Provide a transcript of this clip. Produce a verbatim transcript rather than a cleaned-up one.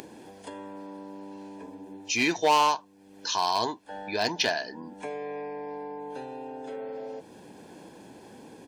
菊花，唐·元稹。